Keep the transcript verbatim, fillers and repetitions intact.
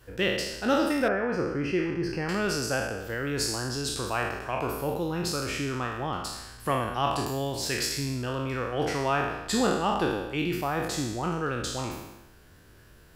a bit. Another thing that I always appreciate with these cameras is that the various lenses provide the proper focal lengths that a shooter might want. From an optical sixteen millimeter ultra wide to an optical eighty-five to one hundred twenty.